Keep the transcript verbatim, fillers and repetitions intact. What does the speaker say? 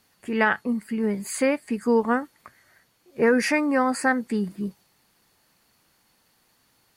qu'il a influencé figurent Eugenio Zampighi.